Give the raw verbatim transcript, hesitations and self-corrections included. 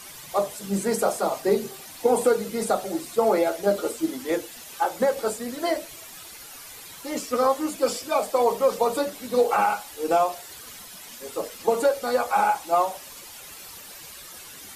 optimiser sa santé, consolider sa position et admettre ses limites. Admettre ses limites. Et je suis rendu ce que je suis à cet âge-là. Je vais-tu être plus gros? Ah, non. C'est ça. Je vais-tu être meilleur? Ah, non.